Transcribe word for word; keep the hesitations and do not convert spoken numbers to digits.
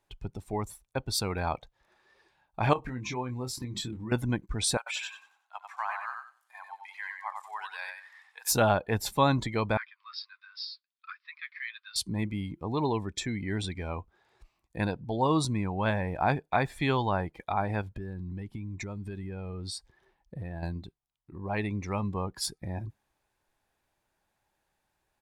to put the fourth episode out. I hope you're enjoying listening to Rhythmic Perception of Primer, and we'll be hearing part four today. It's uh, it's fun to go back and listen to this. I think I created this maybe a little over two years ago, and it blows me away. I, I feel like I have been making drum videos and writing drum books and